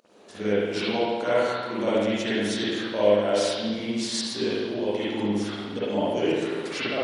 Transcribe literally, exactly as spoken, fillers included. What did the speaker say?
w żłobkach próbach dziecięcych oraz miejsc u opiekunów domowych.